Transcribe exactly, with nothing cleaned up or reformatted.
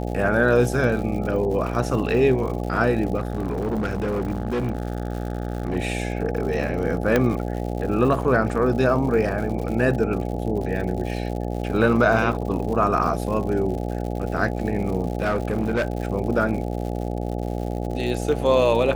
يعني انا مثلا لو حصل ايه عادي باخد الامور بهداوه جدا، مش يعني فاهم اللي انا اخرج عن شعوري دي امر يعني نادر الحصول، يعني مش مش اللي انا بقى هاخد الامور على اعصابي واتعكنن وبتاع والكلام ده، لا مش موجود عندي. دي صفة ولا